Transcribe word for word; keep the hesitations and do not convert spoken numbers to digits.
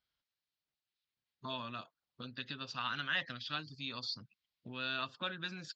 اه لا، فانت كده صح، انا معاك، انا اشتغلت فيه اصلا، وافكار البيزنس